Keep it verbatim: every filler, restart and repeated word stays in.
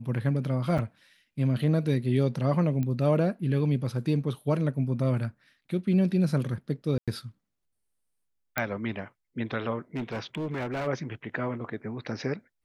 por ejemplo, trabajar. Imagínate que yo trabajo en la computadora y luego mi pasatiempo es jugar en la computadora. ¿Qué opinión tienes al respecto de eso? Claro, mira, mientras, lo- mientras tú me hablabas y me explicabas lo que te gusta hacer,